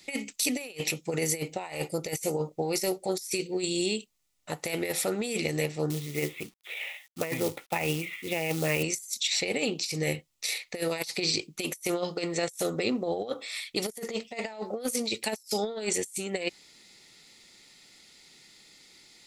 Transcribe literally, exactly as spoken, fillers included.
aqui dentro, por exemplo, ah, acontece alguma coisa, eu consigo ir até a minha família, né, vamos dizer assim. Mas Sim. outro país já é mais diferente, né? Então eu acho que tem que ser uma organização bem boa e você tem que pegar algumas indicações, assim, né?